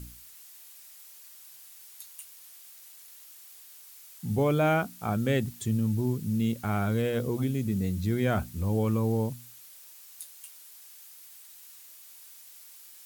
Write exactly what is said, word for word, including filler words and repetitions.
Bọ́lá Ahmed Tinubu ni ààrẹ orílẹ̀-èdè Nàìjíríà lọ́wọ́lọ́wọ́.